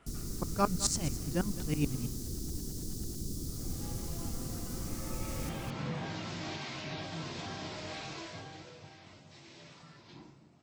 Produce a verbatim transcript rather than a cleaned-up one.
For God's sake, don't leave me.